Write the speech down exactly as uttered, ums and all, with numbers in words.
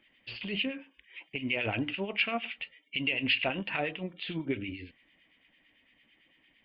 östliche in der Landwirtschaft, in der Instandhaltung zugewiesen.